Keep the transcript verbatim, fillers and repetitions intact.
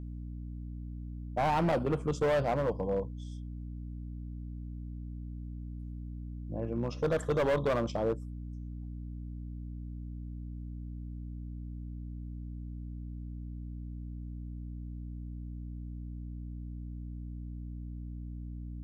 لا يا عم اديله فلوس وهو يتعامل وخلاص. يعني المشكلة في كده برضه انا مش عارفها.